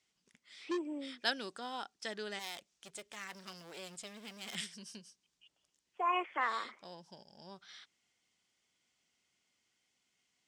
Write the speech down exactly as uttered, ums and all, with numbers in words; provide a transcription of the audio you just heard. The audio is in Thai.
แล้วหนูก็จะดูแลกิจการของหนูเองใช่ไหมคะเนี่ยใช่ค่ะโอ้โห